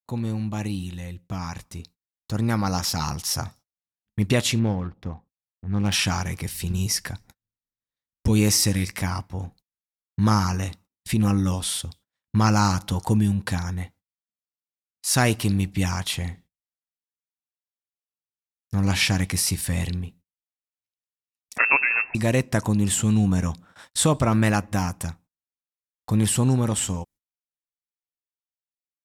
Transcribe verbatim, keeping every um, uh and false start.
come un barile il party. Torniamo alla salsa. Mi piaci molto, non lasciare che finisca. Puoi essere il capo, male fino all'osso, malato come un cane. Sai che mi piace. Non lasciare che si fermi. Sigaretta con il suo numero, sopra me l'ha data, con il suo numero sopra.